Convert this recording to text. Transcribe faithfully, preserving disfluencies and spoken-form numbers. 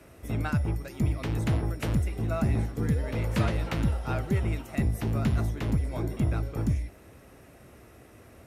The amount of people that you meet on this conference in particular is really, really exciting, uh, really intense, but that's really what you want. You need that push.